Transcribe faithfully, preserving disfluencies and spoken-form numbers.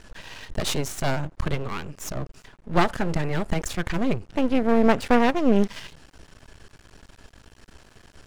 that she's uh, putting on. So welcome, Danielle. Thanks for coming. Thank you very much for having me.